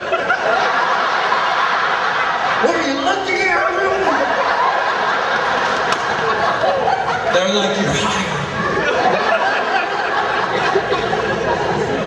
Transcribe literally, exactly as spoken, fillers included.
you looking at me? They're like, you're high.